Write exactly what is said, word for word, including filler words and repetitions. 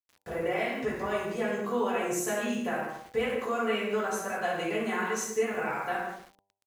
Redemp e poi via ancora in salita percorrendo la strada Degagnale sterrata